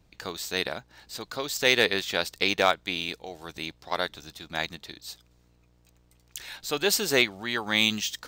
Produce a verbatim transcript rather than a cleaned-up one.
cos theta. So cos theta is just A dot B over the product of the two magnitudes. So this is a rearranged